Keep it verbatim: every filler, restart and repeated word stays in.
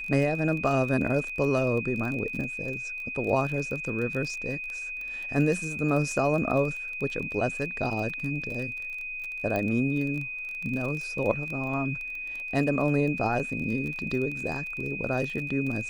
May heaven above and earth below be my witnesses, with the waters of the river Styx, and this is the most solemn oath which a blessed God can take, that I mean you no sort of harm, and am only advising you to do exactly what I should do myself.